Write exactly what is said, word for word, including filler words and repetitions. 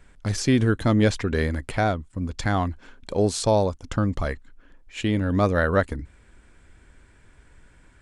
I seed her come yesterday in a cab from the town to Old Saul at the turnpike. She and her mother, I reckon.